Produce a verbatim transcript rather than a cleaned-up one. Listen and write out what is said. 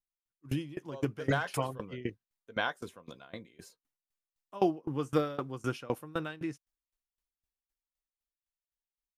Like well, the big the Max from the, the Max is from the nineties. Oh, was the was the show from the nineties?